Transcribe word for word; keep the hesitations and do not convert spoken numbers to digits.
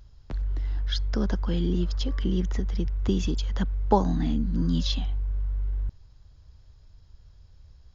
Что такое лифчик? Лифт за три тысячи, это полное днище.